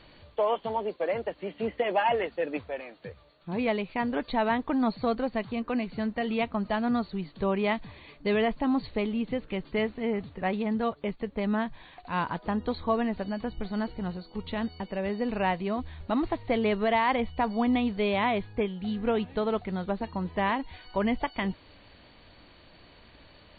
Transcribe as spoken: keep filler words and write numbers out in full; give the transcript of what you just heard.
todos somos diferentes, sí, sí se vale ser diferente. Ay, Alejandro Chaván con nosotros aquí en Conexión Thalía contándonos su historia. De verdad estamos felices que estés eh, trayendo este tema a, a tantos jóvenes, a tantas personas que nos escuchan a través del radio. Vamos a celebrar esta buena idea, este libro y todo lo que nos vas a contar con esta canción.